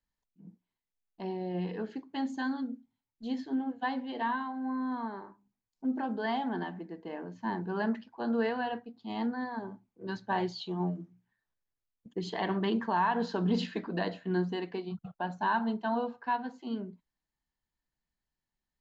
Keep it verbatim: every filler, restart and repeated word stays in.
É, eu fico pensando disso não vai virar uma, um problema na vida dela, sabe? Eu lembro que quando eu era pequena, meus pais tinham deixa- eram bem claros sobre a dificuldade financeira que a gente passava, então eu ficava assim,